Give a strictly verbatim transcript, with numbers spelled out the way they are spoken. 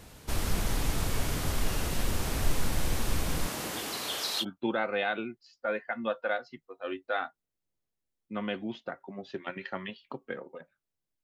cultura real se está dejando atrás y pues ahorita no me gusta cómo se maneja México, pero bueno.